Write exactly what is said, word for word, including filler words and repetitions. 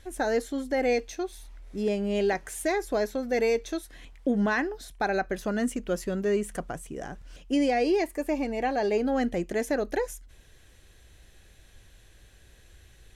de sus derechos y en el acceso a esos derechos humanos para la persona en situación de discapacidad. Y de ahí es que se genera la ley noventa y tres cero tres.